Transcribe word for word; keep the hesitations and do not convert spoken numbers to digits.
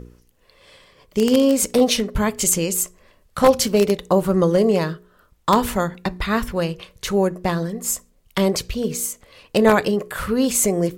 These ancient practices, cultivated over millennia, offer a pathway toward balance and peace in our increasingly